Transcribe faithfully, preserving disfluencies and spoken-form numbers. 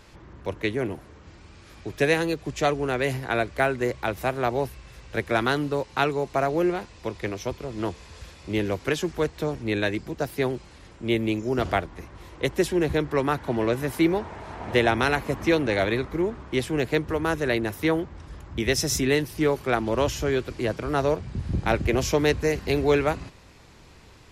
Porque yo no. ¿Ustedes han escuchado alguna vez al alcalde alzar la voz reclamando algo para Huelva? Porque nosotros no. Ni en los presupuestos, ni en la Diputación, ni en ninguna parte. Este es un ejemplo más, como les decimos, de la mala gestión de Gabriel Cruz y es un ejemplo más de la inacción y de ese silencio clamoroso y atronador al que nos somete en Huelva